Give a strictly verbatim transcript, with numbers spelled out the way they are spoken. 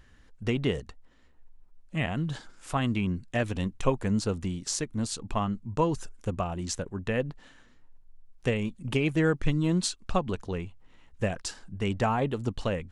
They did, and, finding evident tokens of the sickness upon both the bodies that were dead, they gave their opinions publicly that they died of the plague.